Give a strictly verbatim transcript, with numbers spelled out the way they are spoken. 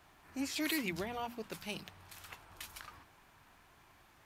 He sure did. He ran off with the paint.